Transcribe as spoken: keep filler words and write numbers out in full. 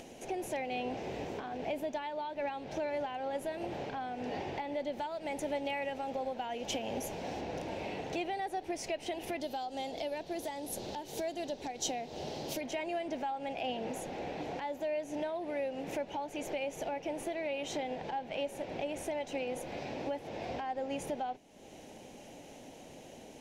Concerning um, is the dialogue around plurilateralism um, and the development of a narrative on global value chains. Given as a prescription for development, it represents a further departure for genuine development aims, as there is no room for policy space or consideration of asymmetries with uh, the least developed.